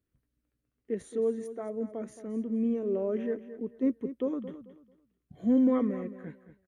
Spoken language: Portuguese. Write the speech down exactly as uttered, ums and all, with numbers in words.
Pessoas estavam passando minha loja o tempo todo, rumo a Meca.